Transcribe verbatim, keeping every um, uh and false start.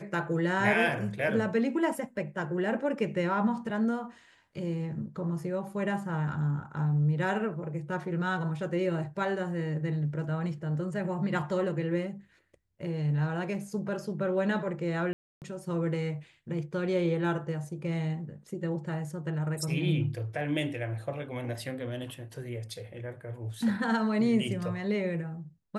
espectacular. Claro, La claro. película es espectacular porque te va mostrando eh, como si vos fueras a, a- a mirar, porque está filmada, como ya te digo, de espaldas de- del protagonista. Entonces vos mirás todo lo que él ve. Eh, la verdad que es súper, súper buena porque habla mucho sobre la historia y el arte. Así que si te gusta eso, te la Sí, recomiendo. totalmente. La mejor recomendación que me han hecho en estos días, che, el arca rusa. Ah, buenísimo, me Listo. alegro.